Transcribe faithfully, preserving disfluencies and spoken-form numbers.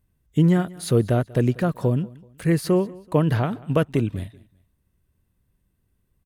ᱤᱧᱟᱹᱜ ᱥᱚᱭᱫᱟ ᱛᱟᱹᱞᱤᱠᱟ ᱠᱷᱚᱱ ᱯᱷᱨᱮᱥᱷᱳ ᱠᱚᱱᱰᱦᱟ ᱵᱟᱹᱛᱤᱞ ᱢᱮ ᱾